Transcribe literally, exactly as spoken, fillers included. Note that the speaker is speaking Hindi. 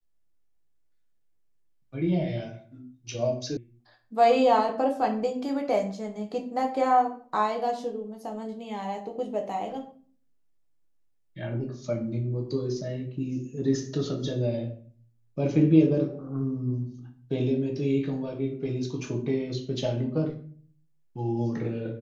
बढ़िया है यार, जॉब से। वही यार, पर फंडिंग की भी टेंशन है, कितना क्या आएगा शुरू में समझ नहीं आ रहा है, तो कुछ बताएगा। यार देख, फंडिंग वो तो ऐसा है कि रिस्क तो सब जगह है। पर फिर भी अगर हम्म, पहले मैं तो यही कहूंगा कि पहले इसको छोटे उस पर चालू कर। और